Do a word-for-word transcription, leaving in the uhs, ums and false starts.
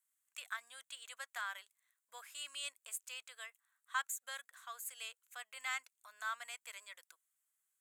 ആയിരത്തി അഞ്ഞൂറ്റി ഇരുപത്തി ആറിൽ ബൊഹീമിയൻ എസ്റ്റേറ്റുകൾ ഹബ്സ്ബർഗ് ഹൗസിലെ ഫെർഡിനാൻഡ് ഒന്നാമനെ തിരഞ്ഞെടുത്തു.